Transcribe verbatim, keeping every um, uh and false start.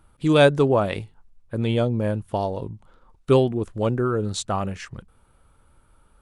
He led the way, and the young man followed, filled with wonder and astonishment.